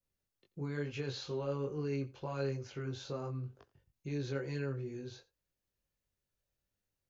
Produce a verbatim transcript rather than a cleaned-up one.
we're just slowly plodding through some user interviews.